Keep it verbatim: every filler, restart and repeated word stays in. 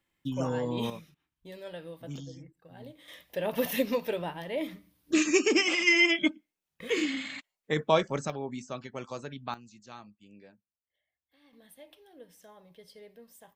Quali? Lo Io non l'avevo fatto per gli il squali, però potremmo provare. E poi forse avevo visto anche qualcosa di bungee jumping. Eh, ma sai che non lo so, mi piacerebbe un sacco